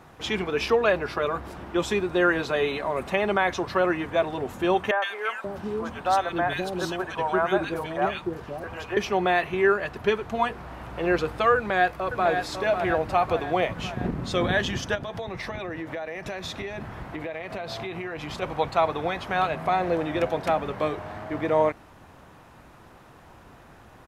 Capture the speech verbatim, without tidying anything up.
excuse me, with a Shorelander trailer, you'll see that there is a, on a tandem axle trailer, you've got a little fill cap here. We've designed a mat specifically to go around that fill cap. There's an additional mat here at the pivot point, and there's a third mat up by the step here on top of the winch. So as you step up on the trailer, you've got anti-skid, you've got anti-skid here as you step up on top of the winch mount, and finally when you get up on top of the boat, you'll get on